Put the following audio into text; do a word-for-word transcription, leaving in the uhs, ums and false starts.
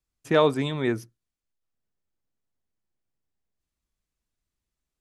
Realzinho mesmo.